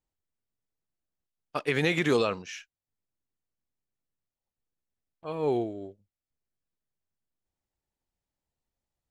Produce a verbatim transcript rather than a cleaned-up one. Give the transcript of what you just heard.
Ha, evine giriyorlarmış. Oh.